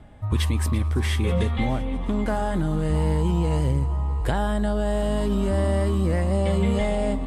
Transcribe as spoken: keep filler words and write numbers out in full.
which makes me appreciate it more. Gone away, yeah. Gone away, yeah, yeah, yeah.